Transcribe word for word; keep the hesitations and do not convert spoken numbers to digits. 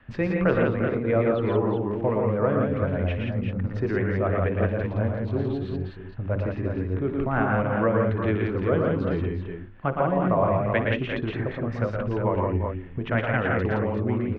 Seeing presently that the others were all following their own inclinations, and considering that I had been left to my own resources, and that it is a good plan when I'm rowing to do as the Romans do, I by and by ventured to help myself to a volume, which I carried towards me.